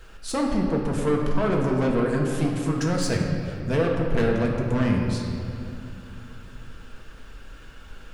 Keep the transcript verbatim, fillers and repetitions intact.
Some people prefer part of the liver and feet for dressing. They are prepared like the brains.